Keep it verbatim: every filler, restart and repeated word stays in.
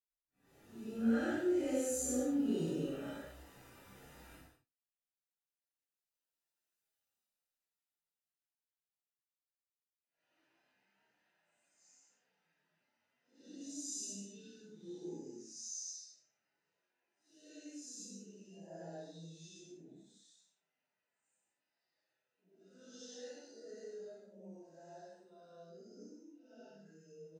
O projeto deve acomodar uma ampla gama